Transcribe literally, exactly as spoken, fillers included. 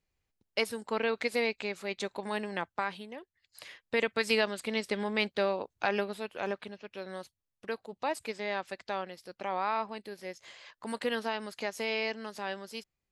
Es un correo que se ve que fue hecho como en una página, pero pues digamos que en este momento a lo, nosot- a lo que nosotros nos preocupa es que se vea afectado nuestro trabajo, entonces como que no sabemos qué hacer, no sabemos si